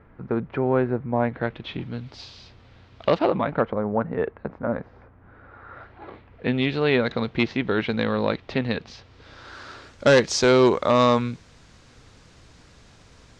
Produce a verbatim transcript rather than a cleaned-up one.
The joys of Minecraft achievements. I love how the Minecart's only one hit. That's nice. And usually, like on the P C version, they were like ten hits. Alright, so, um...